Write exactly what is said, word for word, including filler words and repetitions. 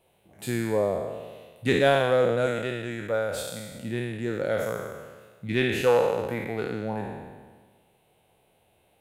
to uh, get down the road. No, you didn't do your best. You, you didn't give effort. You didn't show up for people that you wanted